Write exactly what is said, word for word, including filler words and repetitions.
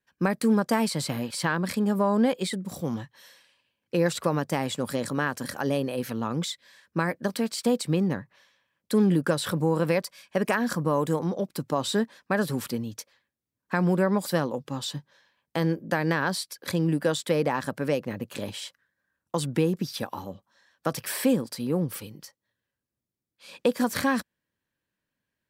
Maar toen Matthijs en zij samen gingen wonen, is het begonnen. Eerst kwam Matthijs nog regelmatig alleen even langs, maar dat werd steeds minder. Toen Lucas geboren werd, heb ik aangeboden om op te passen, maar dat hoefde niet. Haar moeder mocht wel oppassen. En daarnaast ging Lucas twee dagen per week naar de crash. Als babytje al, wat ik veel te jong vind. Ik had graag